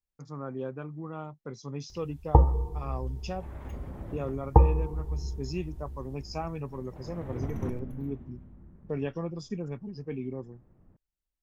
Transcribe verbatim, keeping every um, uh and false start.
personalidad de alguna persona histórica a un chat y hablar de, de alguna cosa específica por un examen o por lo que sea, me parece que podría ser muy útil. Pero ya con otros fines me parece peligroso.